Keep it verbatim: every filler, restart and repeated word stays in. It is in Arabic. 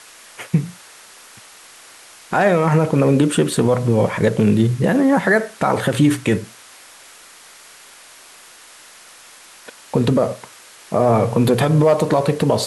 ايوه احنا كنا بنجيب شيبسي برضو وحاجات من دي، يعني هي حاجات على الخفيف كده. كنت بقى اه كنت تحب بقى تطلع تكتب